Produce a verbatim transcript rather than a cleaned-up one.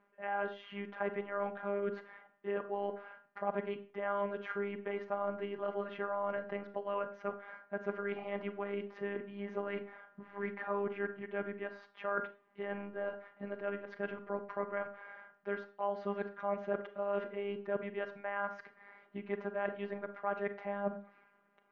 as you type in your own codes, it will propagate down the tree based on the level that you're on and things below it. So that's a very handy way to easily recode your, your W B S chart in the in the W B S Scheduler Pro program. There's also the concept of a W B S mask. You get to that using the project tab.